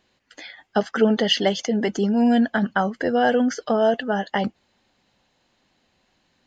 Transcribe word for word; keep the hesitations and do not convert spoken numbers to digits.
Aufgrund der schlechten Bedingungen am Aufbewahrungsort war ein